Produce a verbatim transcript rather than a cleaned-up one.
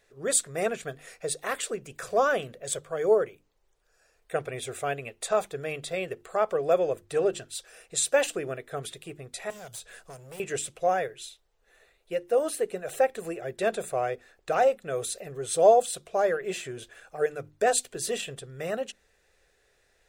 Risk management has actually declined as a priority. Companies are finding it tough to maintain the proper level of diligence, especially when it comes to keeping tabs on major suppliers. Yet those that can effectively identify, diagnose, and resolve supplier issues are in the best position to manage